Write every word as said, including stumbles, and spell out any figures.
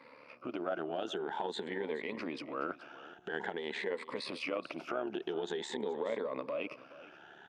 who the rider was or how severe their injuries were. Barron County Sheriff Christopher Judd confirmed it was a single rider on the bike.